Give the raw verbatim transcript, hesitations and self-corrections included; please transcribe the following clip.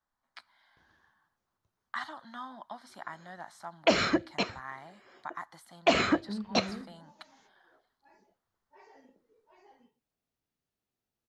I don't know. Obviously, I know that some women can lie, but at the same time, I just always think